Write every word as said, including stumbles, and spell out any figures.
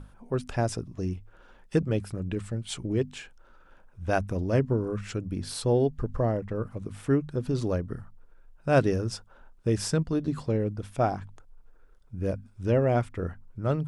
or tacitly, it makes no difference which, that the laborer should be sole proprietor of the fruit of his labor. That is, they simply declared the fact that thereafter none